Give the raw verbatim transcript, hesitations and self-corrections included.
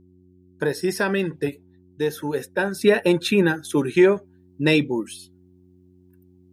Precisamente de su estancia en China surgió Neighbours.